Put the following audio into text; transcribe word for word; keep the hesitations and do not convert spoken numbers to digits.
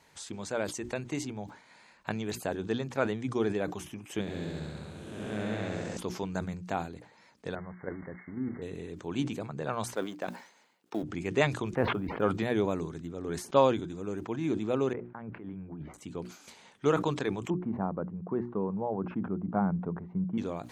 Sarà il settantesimo anniversario dell'entrata in vigore della Costituzione, questo fondamentale della nostra vita civile, politica, ma della nostra vita pubblica, ed è anche un testo di straordinario valore, di valore storico, di valore politico, di valore anche linguistico. Lo racconteremo tutti i sabati in questo nuovo ciclo di Pantheon che si intitola